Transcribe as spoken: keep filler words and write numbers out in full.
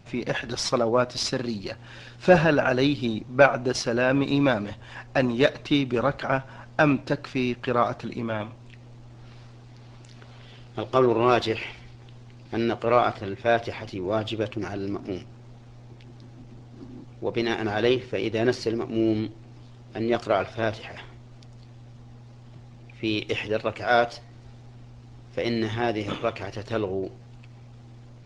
في إحدى الصلوات السرية، فهل عليه بعد سلام إمامه أن يأتي بركعة أم تكفي قراءة الإمام؟ القول الراجح أن قراءة الفاتحة واجبة على المأموم، وبناء عليه فإذا نسى المأموم أن يقرأ الفاتحة في إحدى الركعات فإن هذه الركعة تلغو